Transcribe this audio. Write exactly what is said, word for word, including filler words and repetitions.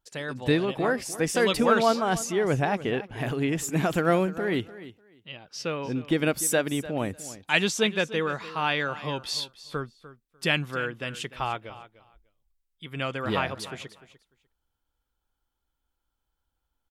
It's terrible. They look worse. They started two and one last year with Hackett, at least. Now they're zero and three. Yeah, so and giving up seventy points. I just think that they were higher hopes for Denver than Chicago, even though there were high hopes for Chicago.